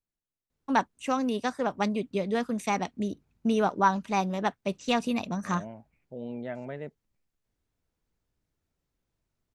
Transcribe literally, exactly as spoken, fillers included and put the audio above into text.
แบบช่วงนี้ก็คือแบบวันหยุดเยอะด้วยคุณแฟร์แบบมีมีแบบวางแพลนไว้แบบไปเที่ยวที่ไหนบ้างอ๋อคะคงยังไม่ได้